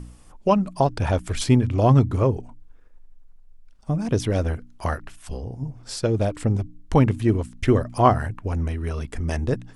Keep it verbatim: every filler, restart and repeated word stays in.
One ought to have foreseen it long ago. Well, that is rather artful, so that from the point of view of pure art one may really commend it.